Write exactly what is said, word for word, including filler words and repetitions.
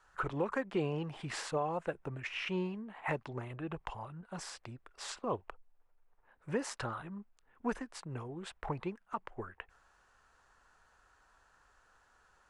could look again, he saw that the machine had landed upon a steep slope, this time with its nose pointing upward.